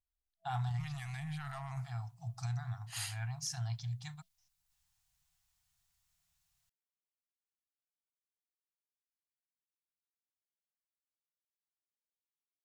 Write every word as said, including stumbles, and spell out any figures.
Ah, mas menino, ele jogava. É, o Kleber não. O Kleber era insano. Aquele quebrou.